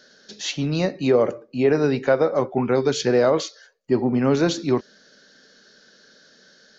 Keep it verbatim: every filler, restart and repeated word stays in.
Sínia i hort, i era dedicada al conreu de cereals, lleguminoses i hortalisses.